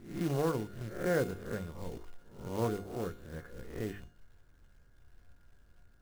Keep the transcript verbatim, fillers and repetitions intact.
Ye mortals can spare the string of hope, or order force of expectation.